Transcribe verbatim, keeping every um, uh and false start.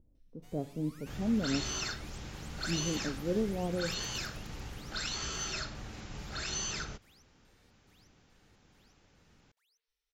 discussing for ten minutes using a little water